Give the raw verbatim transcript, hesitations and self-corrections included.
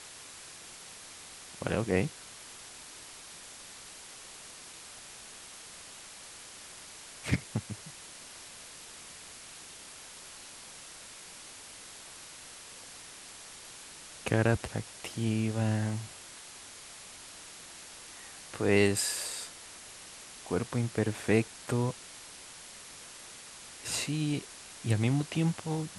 Vale, ok. Cara atractiva. Pues cuerpo imperfecto. Sí, y al mismo tiempo